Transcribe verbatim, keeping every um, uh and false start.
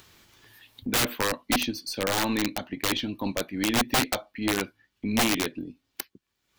Therefore, issues surrounding application compatibility appeared immediately.